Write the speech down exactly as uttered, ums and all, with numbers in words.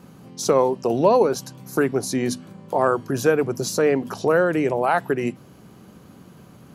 So the lowest frequencies are presented with the same clarity and alacrity